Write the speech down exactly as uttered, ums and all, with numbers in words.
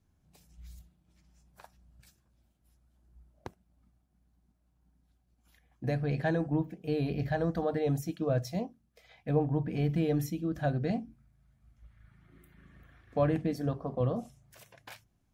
দেখো এখানেও গ্রুপ এ, এখানেও তোমাদের এমসিকিউ আছে এবং গ্রুপ এ তে এমসিকিউ থাকবে। পরের পেজ লক্ষ্য করো।